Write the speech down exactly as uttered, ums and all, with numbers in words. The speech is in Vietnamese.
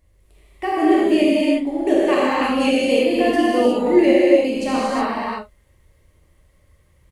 Các huấn luyện viên cũng được tạo điều kiện đến các trình độ huấn luyện để chọn